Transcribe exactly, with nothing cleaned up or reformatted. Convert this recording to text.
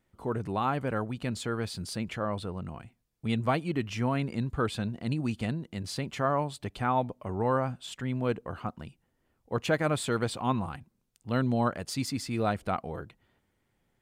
recorded live at our weekend service in Saint Charles, Illinois. We invite you to join in person any weekend in Saint Charles, DeKalb, Aurora, Streamwood, or Huntley, or check out a service online. Learn more at c c c life dot org.